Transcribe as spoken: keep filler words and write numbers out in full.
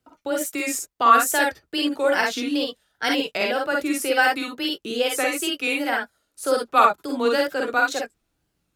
पस्तीस पांसठ पिनकोड आशिल्लीं आनी ॲलोपथी सेवा दिवपी ईएसआयसी केंद्रां सोदपाक तूं मदत करपाक शकता?